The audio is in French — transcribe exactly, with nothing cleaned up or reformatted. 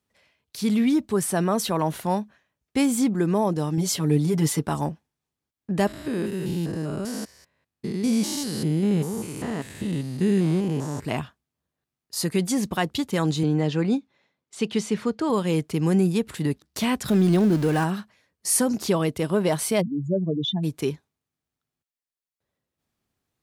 qui lui pose sa main sur l'enfant, paisiblement endormi sur le lit de ses parents. Ce que disent Brad Pitt et Angelina Jolie, c'est que ces photos auraient été monnayées plus de quatre millions de dollars, somme qui aurait été reversée à des œuvres de charité.